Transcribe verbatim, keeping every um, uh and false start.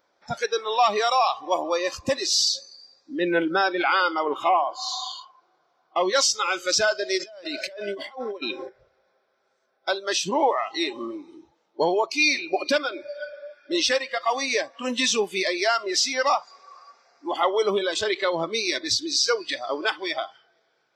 يعتقد أن الله يراه وهو يختلس من المال العام أو الخاص، أو يصنع الفساد الإداري كأن يحول المشروع وهو وكيل مؤتمن من شركة قوية تنجزه في أيام يسيرة، يحوله إلى شركة وهمية باسم الزوجة أو نحوها.